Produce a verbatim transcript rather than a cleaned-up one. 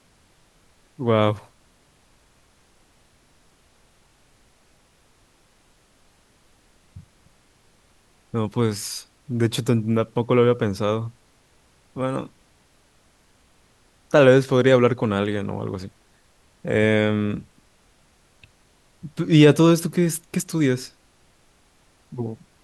Wow. No, pues, de hecho tan- tampoco lo había pensado. Bueno, tal vez podría hablar con alguien o algo así. Em, tú- ¿Y a todo esto qué, es- qué estudias? Oh.